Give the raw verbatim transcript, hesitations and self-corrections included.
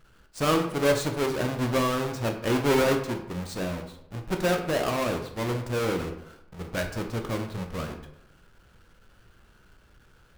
Some philosophers and divines have overrated themselves and put out their eyes voluntarily, the better to contemplate.